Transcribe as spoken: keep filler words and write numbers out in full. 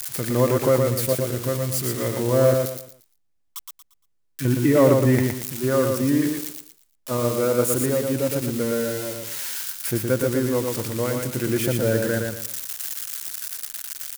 اللي هو الريكويرمنتس فايل ريكويرمنتس يبقى جواه الاي ار دي الاي ار دي اه ده بس الاي ار دي ده في في الداتابيز اكتر اللي هو انتيتي ريليشن دايجرام.